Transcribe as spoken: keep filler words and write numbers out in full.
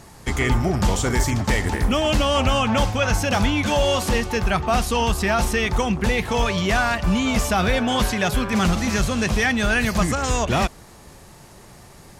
Que el mundo se desintegre. No, no, no, no puede ser, amigos. Este traspaso se hace complejo y ya ni sabemos si las últimas noticias son de este año o del año pasado. Claro.